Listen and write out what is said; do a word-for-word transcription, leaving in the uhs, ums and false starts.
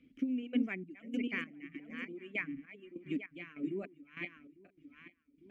พรุ่งนี้มันวันหยุดราชการนะฮะรู้หรือยังหยุดยาวด้วย